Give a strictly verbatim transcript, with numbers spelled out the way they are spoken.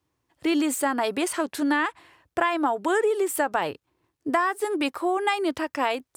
Release जानाय बे सावथुना प्राइमआवबो रिलिज जाबाय! दा जों बेखौ नायनो थाखाय